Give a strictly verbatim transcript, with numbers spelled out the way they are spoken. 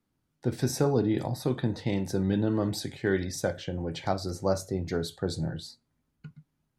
The facility also contains a minimum security section which houses less dangerous prisoners.